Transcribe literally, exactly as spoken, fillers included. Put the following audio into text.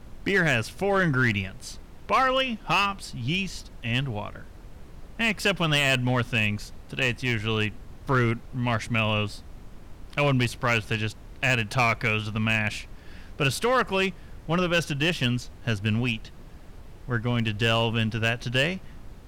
Beer has four ingredients: barley, hops, yeast, and water. Except when they add more things. Today it's usually fruit, marshmallows. I wouldn't be surprised if they just added tacos to the mash. But historically, one of the best additions has been wheat. We're going to delve into that today